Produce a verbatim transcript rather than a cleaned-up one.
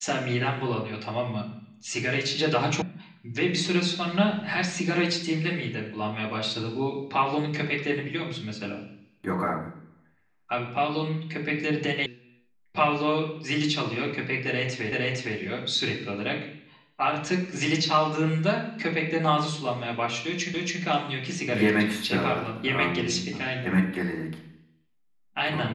Sen midem bulanıyor, tamam mı? Sigara içince daha çok ve bir süre sonra her sigara içtiğimde midem bulanmaya başladı. Bu Pavlov'un köpeklerini biliyor musun mesela? Yok abi. Abi Pavlov'un köpekleri deney. Pavlov zili çalıyor, köpeklere et, ver et veriyor sürekli olarak. Artık zili çaldığında köpeklerin ağzı sulanmaya başlıyor. Çünkü çünkü anlıyor ki sigara Yemek şey istiyor abi. pardon, yemek Anladım. gelişi falan. Yemek gelecek. Aynen.